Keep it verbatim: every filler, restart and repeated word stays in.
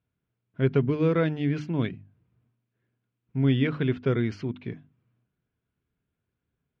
Это было ранней весной. Мы ехали вторые сутки.